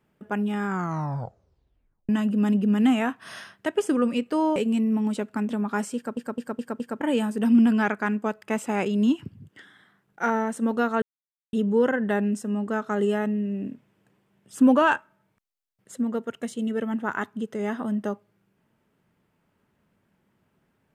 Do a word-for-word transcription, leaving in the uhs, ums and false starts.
depannya. Nah, gimana-gimana ya. Tapi sebelum itu ingin mengucapkan terima kasih ke pika-pika-pika yang sudah mendengarkan podcast saya ini. Uh, semoga kalian hibur dan semoga kalian semoga semoga podcast ini bermanfaat gitu ya untuk